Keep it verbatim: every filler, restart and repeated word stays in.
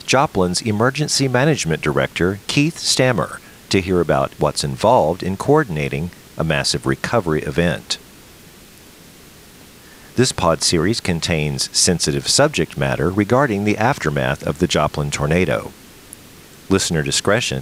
Joplin's Emergency Management Director, Keith Stammer, to hear about what's involved in coordinating a massive recovery event. This pod series contains sensitive subject matter regarding the aftermath of the Joplin tornado. Listener discretion